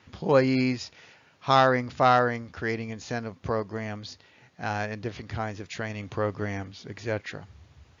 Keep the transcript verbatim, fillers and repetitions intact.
employees, hiring, firing, creating incentive programs, uh, and different kinds of training programs, et cetera.